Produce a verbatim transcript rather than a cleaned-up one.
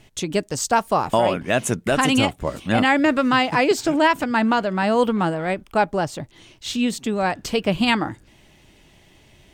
to get the stuff off. Oh, right? that's a that's Cutting a tough it. part. Yeah. And I remember my I used to laugh at my mother, my older mother, right? God bless her. She used to uh, take a hammer